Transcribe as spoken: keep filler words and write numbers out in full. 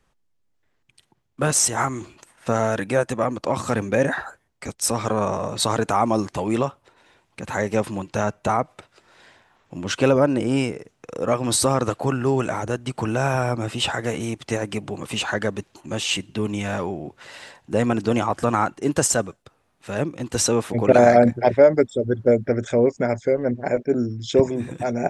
بس يا عم، فرجعت بقى متأخر امبارح. كانت سهرة سهرة عمل طويلة. كانت حاجة كده في منتهى التعب. والمشكلة بقى ان ايه، رغم السهر ده كله والأعداد دي كلها مفيش حاجة ايه بتعجب، ومفيش حاجة بتمشي الدنيا، ودايما الدنيا عطلانة عن... انت السبب. فاهم؟ انت السبب في انت كل حاجة. انت حرفيا بتخ... انت أنت بتخوفني حرفيا من حياة الشغل.